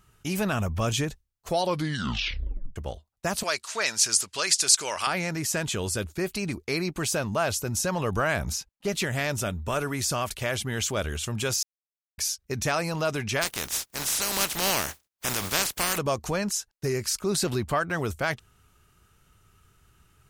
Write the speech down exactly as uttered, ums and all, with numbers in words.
Even on a budget, quality is That's why Quince is the place to score high-end essentials at fifty to eighty percent less than similar brands. Get your hands on buttery soft cashmere sweaters from just Italian leather jackets, and so much more. And the best part about Quince, they exclusively partner with factories.